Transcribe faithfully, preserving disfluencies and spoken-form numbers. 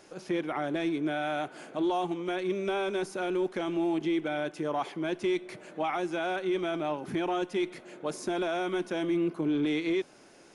أثر علينا. اللهم إنا نسألك موجبات رحمتك وعزائم مغفرتك والسلامة من كل إثم